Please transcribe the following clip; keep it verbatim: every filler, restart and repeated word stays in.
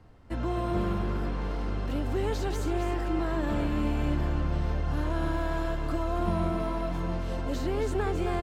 Бог превыше всех моих оков, жизнь навек.